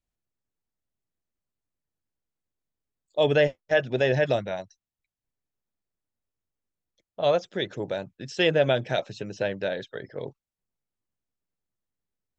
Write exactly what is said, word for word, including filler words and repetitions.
Oh, were they had were they the headline band? Oh, that's a pretty cool band. Seeing them and Catfish in the same day is pretty cool.